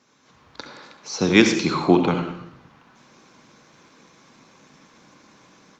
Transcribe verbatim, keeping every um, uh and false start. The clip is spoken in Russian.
советский хутор